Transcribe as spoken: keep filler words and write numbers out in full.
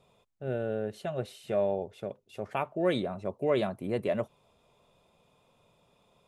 呃，像个小小小砂锅一样，小锅一样，底下点着